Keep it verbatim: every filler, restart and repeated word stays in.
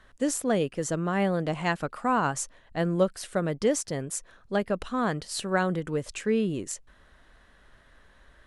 This lake is a mile and a half across and looks from a distance like a pond surrounded with trees.